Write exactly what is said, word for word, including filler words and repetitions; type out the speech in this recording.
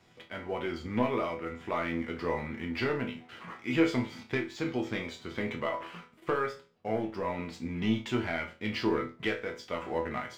and what is not allowed when flying a drone in Germany. Here's some th- simple things to think about. First, all drones need to have insurance. Get that stuff organized.